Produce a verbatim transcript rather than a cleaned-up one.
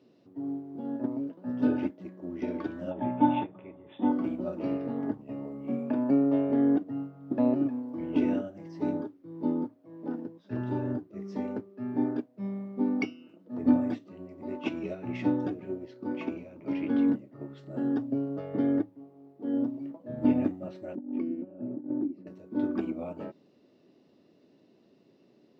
Zažitý kúželina vypíše kedysi bývalý nevoní. Jenže já nechci, jsem to jen peci. Ty majstry někde číhá, když otevřu vyskočí a do žití mě kousne. Jenom má smrad se tak to bývá.